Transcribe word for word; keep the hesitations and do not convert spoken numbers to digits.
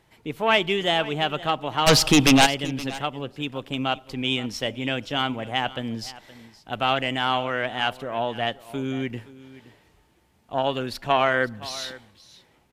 Before I do that, we have a couple housekeeping items. A couple of people came up to me and said, you know, John, what happens about an hour after all that food, all those carbs,